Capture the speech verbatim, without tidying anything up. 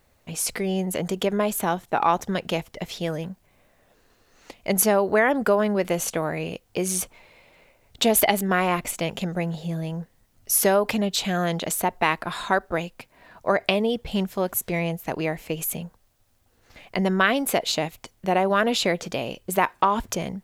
my screens, and to give myself the ultimate gift of healing. And so where I'm going with this story is just as my accident can bring healing, so can a challenge, a setback, a heartbreak, or any painful experience that we are facing. And the mindset shift that I want to share today is that often